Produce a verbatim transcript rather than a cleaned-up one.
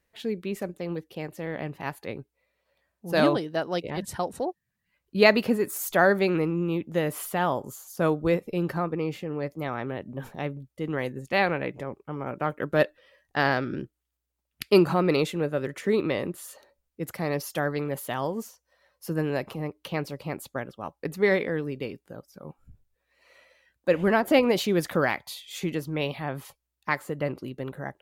actually be something with cancer and fasting. So, really? That like yeah. it's helpful? Yeah, because it's starving the new, the cells. So with in combination with now I'm not I didn't write this down and I don't I'm not a doctor, but um in combination with other treatments, it's kind of starving the cells. So then the can- cancer can't spread as well. It's very early days though, so but we're not saying that she was correct. She just may have accidentally been correct